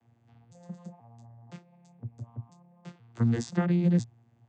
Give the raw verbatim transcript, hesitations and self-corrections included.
From this study it is